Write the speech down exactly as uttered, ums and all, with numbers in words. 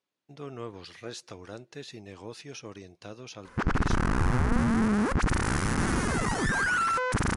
Creando nuevos restaurantes y negocios orientados al turismo.